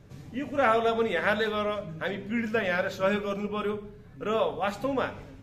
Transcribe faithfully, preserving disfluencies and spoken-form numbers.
यी कुराहरूलाई पनि यहाँले गरेर हामी पीडितलाई यहाँ सहयोग गर्नु पर्यो र वास्तवमा